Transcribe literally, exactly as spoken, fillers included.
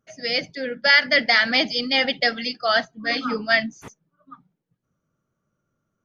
Ways to repair the damage inevitably caused by humans.